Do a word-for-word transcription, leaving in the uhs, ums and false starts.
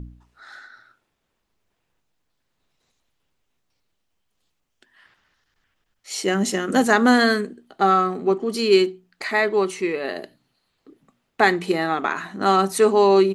行行，那咱们，嗯、我估计开过去半天了吧？那最后一